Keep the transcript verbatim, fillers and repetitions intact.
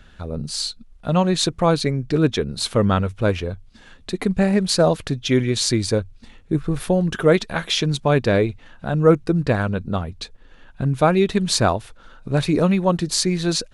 talents, and on his surprising diligence for a man of pleasure, to compare himself to Julius Caesar, who performed great actions by day and wrote them down at night, and valued himself that he only wanted Caesar's